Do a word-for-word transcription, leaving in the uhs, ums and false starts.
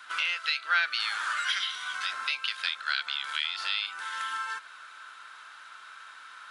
If they grab you, I think if they grab you anyways, they